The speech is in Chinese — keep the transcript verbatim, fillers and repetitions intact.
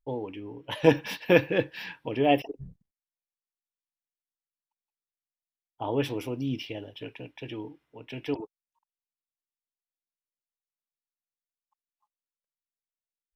哦，我就我就爱听啊。为什么说逆天呢？这这这就我这这我